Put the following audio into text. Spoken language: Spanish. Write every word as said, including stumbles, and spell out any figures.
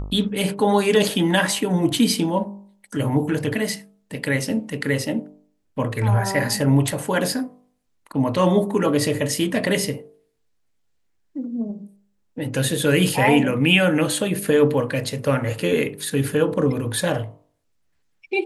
Y es como ir al gimnasio muchísimo, los músculos te crecen, te crecen, te crecen, porque los haces Ah, hacer mucha fuerza. Como todo músculo que se ejercita, crece. ujú. Entonces yo dije ahí, lo Ay. mío no soy feo por cachetón, es que soy feo por bruxar.